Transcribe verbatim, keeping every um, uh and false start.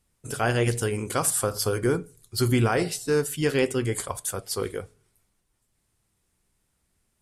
dreirädrigen Kraftfahrzeuge sowie leichte vierrädrige Kraftfahrzeuge.